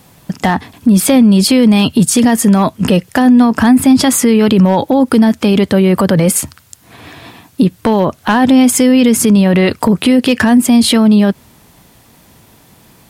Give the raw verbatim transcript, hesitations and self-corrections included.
またにせんにじゅうねんいちがつの月間の感染者数よりも多くなっているということです。一方、アールエス ウイルスによる呼吸器感染症によって